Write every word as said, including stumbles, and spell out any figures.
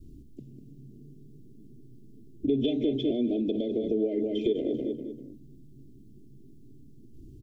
The jacket hung on the back of the white chair.